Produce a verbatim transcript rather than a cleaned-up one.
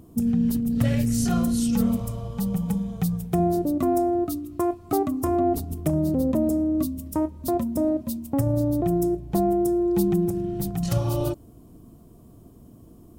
Legs so strong.